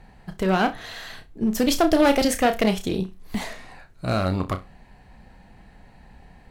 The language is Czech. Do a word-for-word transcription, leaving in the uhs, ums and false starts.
A ty va? Co když tam toho lékaři zkrátka nechtějí? Uh, no pak